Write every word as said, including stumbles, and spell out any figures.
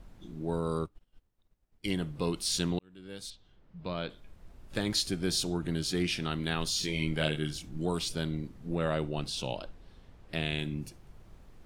were in a boat similar to this, but thanks to this organization, I'm now seeing that it is worse than where I once saw it. And